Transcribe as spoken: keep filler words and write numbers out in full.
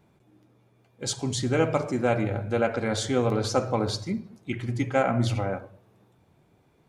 Es considera partidària de la creació de l'Estat palestí i crítica amb Israel.